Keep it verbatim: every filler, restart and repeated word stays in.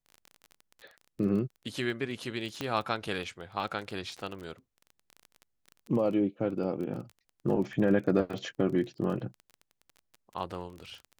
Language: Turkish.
Hı hı. iki bin bir iki bin iki Hakan Keleş mi? Hakan Keleş'i tanımıyorum. Mario Icardi abi ya. O finale kadar çıkar büyük ihtimalle. Adamımdır.